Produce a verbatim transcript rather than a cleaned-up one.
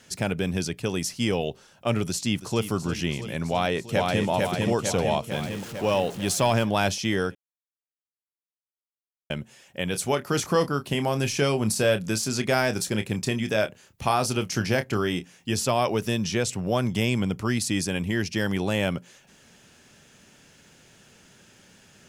It's kind of been his Achilles heel under the Steve Clifford regime and why it kept him off the court so often. Well, you saw him last year. And it's what Chris Croker came on the show and said, this is a guy that's going to continue that positive trajectory. You saw it within just one game in the preseason, and here's Jeremy Lamb.